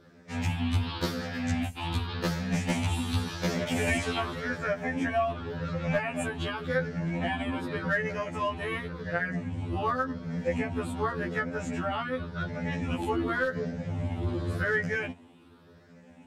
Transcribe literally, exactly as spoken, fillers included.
Here's a picture of the Banzer jacket, and it has been raining out all day and warm. They kept us warm, they kept us dry. The footwear is very good.